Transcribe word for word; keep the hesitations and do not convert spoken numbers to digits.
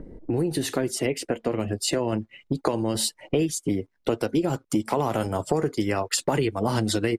Muinsuskaitse ekspertorganisatsioon ICOMOS Eesti toetab igati Kalaranna fordi jaoks parima lahenduse leidmist.